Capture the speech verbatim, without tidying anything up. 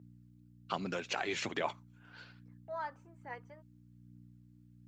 他们的摘树调。哇，听起来真